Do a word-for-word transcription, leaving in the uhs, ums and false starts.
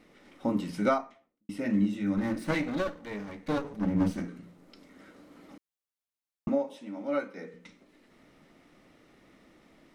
本日がにせんにじゅうよねん最後の礼拝となります。も主に守られて